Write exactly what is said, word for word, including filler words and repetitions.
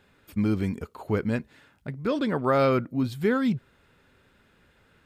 moving equipment. Like building a road was very